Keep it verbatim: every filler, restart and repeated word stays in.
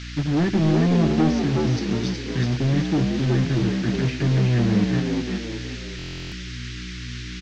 I've read a lot of these sentences and going to apply them as a professional narrator.